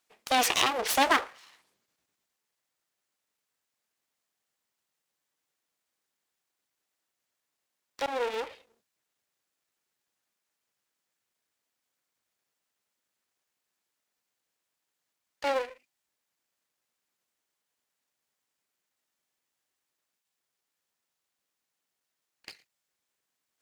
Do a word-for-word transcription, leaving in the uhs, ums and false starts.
chia sẻ một số ạ. Ừ. Ừ.